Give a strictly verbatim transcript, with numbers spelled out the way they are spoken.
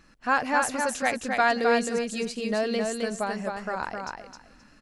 Harthouse was attracted by Louisa's beauty no less than by her pride.